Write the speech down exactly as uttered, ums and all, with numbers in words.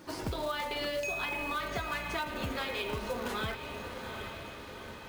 Store ada, so ada macam-macam design and also macam